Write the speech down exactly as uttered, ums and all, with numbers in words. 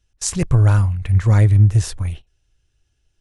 Slip around and drive him this way.